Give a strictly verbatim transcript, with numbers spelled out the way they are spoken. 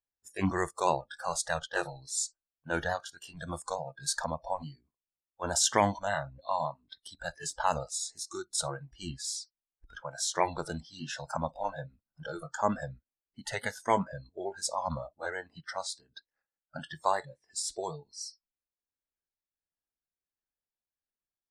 The finger of God cast out devils. No doubt the kingdom of God is come upon you. When a strong man, armed, keepeth his palace, his goods are in peace. But when a stronger than he shall come upon him, and overcome him, he taketh from him all his armour wherein he trusted, and divideth his spoils.